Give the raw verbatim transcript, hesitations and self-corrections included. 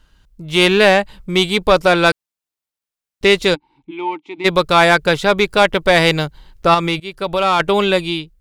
जेल्लै मिगी पता लग्गेआ जे खाते च लोड़चदे बकाए कशा बी घट्ट पैहे न तां मिगी घबराट होन लगी।